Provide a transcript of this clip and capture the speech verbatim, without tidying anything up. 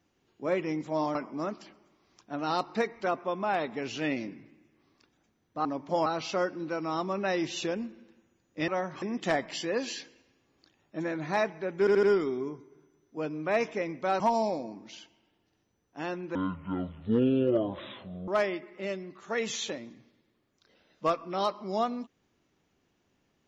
waiting for an appointment, and I picked up a magazine by a certain denomination in Texas, and it had to do with making better homes and the divorce rate increasing, but not one